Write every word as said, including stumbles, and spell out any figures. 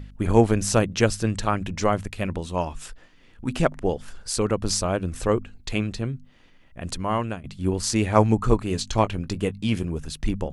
We hove in sight just in time to drive the cannibals off. We kept Wolf, sewed up his side and throat, tamed him, and tomorrow night you will see how Mukoki has taught him to get even with his people.